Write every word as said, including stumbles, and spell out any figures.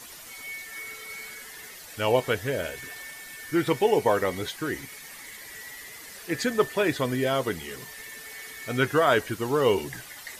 Now up ahead, there's a boulevard on the street. It's in the place on the avenue, and the drive to the road.